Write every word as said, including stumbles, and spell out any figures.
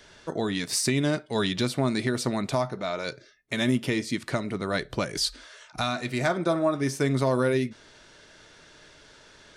or you've seen it, or you just wanted to hear someone talk about it, in any case, you've come to the right place. Uh, if you haven't done one of these things already,